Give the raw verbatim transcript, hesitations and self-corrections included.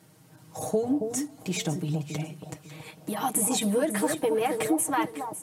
kommt die Stabilität. Ja, das ist wirklich bemerkenswert.